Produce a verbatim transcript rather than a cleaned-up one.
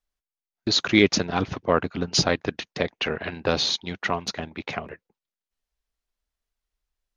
This creates an alpha particle inside the detector and thus neutrons can be counted.